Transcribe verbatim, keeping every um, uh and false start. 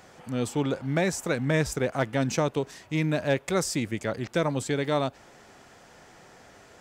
eh, sul Mestre, Mestre agganciato in eh, classifica. Il Teramo si regala